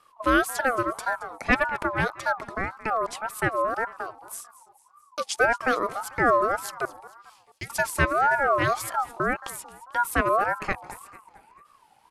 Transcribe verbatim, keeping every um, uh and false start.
First, on a little table covered with a round tablecloth on which were several little plates. Each little plate with a spoon or a spoon, and so several little knives and forks, and several little cups.